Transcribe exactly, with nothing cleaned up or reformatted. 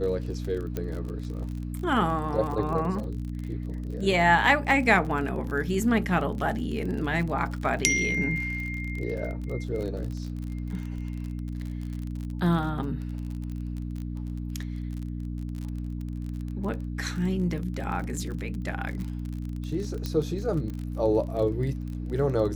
They're like his favorite thing ever, so. Aww. People. Yeah, yeah I, I got one over. He's my cuddle buddy and my walk buddy. and Yeah, that's really nice. Um, what kind of dog is your big dog? She's, so she's a, a, a we, we don't know exactly.